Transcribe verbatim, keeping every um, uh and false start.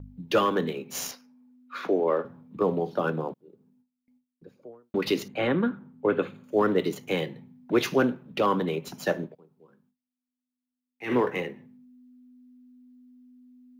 dominates for bromothiamine? The form which is M or the form that is N? Which one dominates at seven point one? M or N?